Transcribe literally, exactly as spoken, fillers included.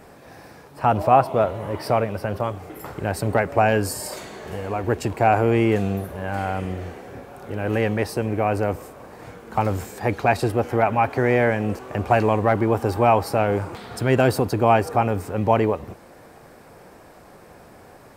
It's hard and fast, but exciting at the same time. You know, some great players, you know, like Richard Kahui and um, you know, Liam Messam, the guys I've kind of had clashes with throughout my career and, and played a lot of rugby with as well. So to me, those sorts of guys kind of embody what